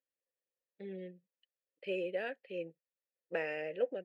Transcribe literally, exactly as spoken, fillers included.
Ừm, thì đó, thì bà lúc mà